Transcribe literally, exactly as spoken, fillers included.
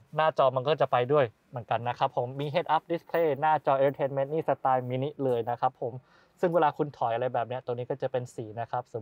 หน้าจอมันก็จะไปด้วยเหมือนกันนะครับผมมี Head Up Display หน้าจอ Entertainment นี่สไตล์มินิเลยนะครับผมซึ่งเวลาคุณถอยอะไรแบบนี้ตัวนี้ก็จะเป็นสีนะครับ